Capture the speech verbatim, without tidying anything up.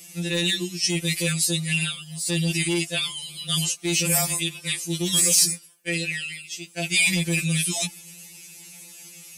Prendere le luci perché è un segnale, un segno di vita, un auspicio rapido del futuro per i cittadini, per noi tutti.